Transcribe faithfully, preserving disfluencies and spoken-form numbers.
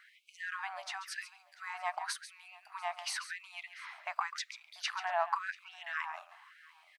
i zároveň něčeho, co je nějakou vzpomínku, nějaký suvenýr, jako je třeba jíčko na dálkové ovládání.